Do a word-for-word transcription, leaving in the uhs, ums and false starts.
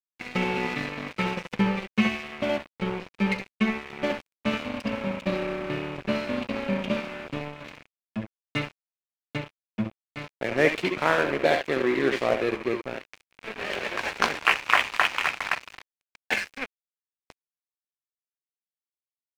And they keep hiring me back every year, so I did a good thing.